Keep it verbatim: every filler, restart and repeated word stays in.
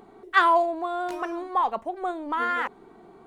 เอามึงมันเหมาะกับพวกมึงมาก